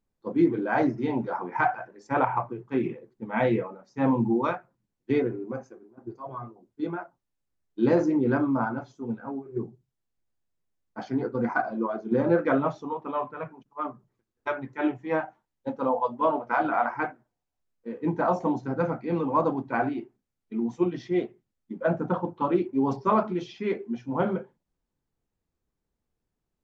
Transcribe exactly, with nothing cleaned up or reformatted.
الطبيب اللي عايز ينجح ويحقق رسالة حقيقية اجتماعية ونفسية من جواه غير المكسب المادي طبعا والقيمة، لازم يلمع نفسه من أول يوم عشان يقدر يحقق اللي هو عايزه. لا نرجع لنفس النقطة اللي أنا قلت لك من شوية بنتكلم فيها، أنت لو غضبان وبتعلق على حد، أنت أصلا مستهدفك إيه من الغضب والتعليق؟ الوصول لشيء، يبقى أنت تاخد طريق يوصلك للشيء، مش مهم